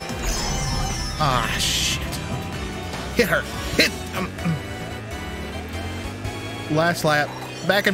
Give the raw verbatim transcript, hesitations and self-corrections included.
Ah, shit. Hit her. Hit. Um, last lap. Back in